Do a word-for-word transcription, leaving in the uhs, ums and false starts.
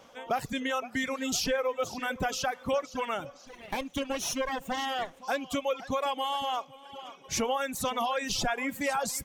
وقتی میان بیرون این شعر رو بخونن تشکر کنن. انتم الشرفاء انتم الکرما، شما انسانهای شریفی هستید.